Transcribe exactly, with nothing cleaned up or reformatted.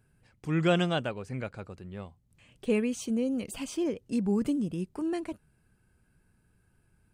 불가능하다고 생각하거든요. 게리 씨는 사실 이 모든 일이 꿈만 같